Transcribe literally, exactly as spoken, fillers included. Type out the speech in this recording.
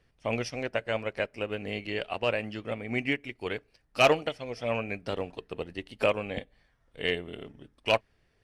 সঙ্গে সঙ্গে তাকে আমরা ক্যাথ ল্যাবে নিয়ে গিয়ে আবার অ্যানজিওগ্রাম ইমিডিয়েটলি করে কারণটা সঙ্গে সঙ্গে আমরা নির্ধারণ করতে পারি যে কী কারণে ক্লট